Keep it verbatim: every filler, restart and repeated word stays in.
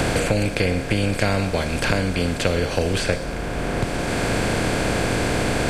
風徑邊間雲吞麵最好食？